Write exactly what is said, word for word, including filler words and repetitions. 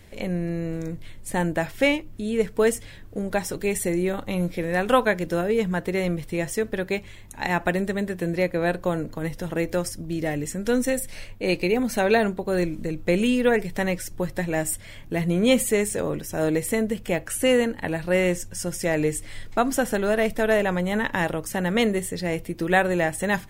en Santa Fe, y después un caso que se dio en General Roca, que todavía es materia de investigación, pero que aparentemente tendría que ver con, con estos retos virales. Entonces, eh, queríamos hablar un poco del, del peligro al que están expuestas las, las niñeces o los adolescentes que acceden a las redes sociales. Vamos a saludar a esta hora de la mañana a Roxana Méndez. Ella es titular de la CENAF,